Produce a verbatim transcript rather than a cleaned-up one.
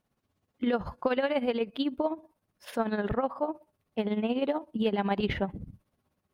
Los colores del equipo son el rojo, el negro y el amarillo.